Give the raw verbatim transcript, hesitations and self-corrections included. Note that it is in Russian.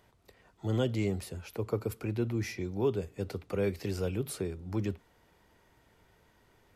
Мы надеемся, что, как и в предыдущие годы, этот проект резолюции будет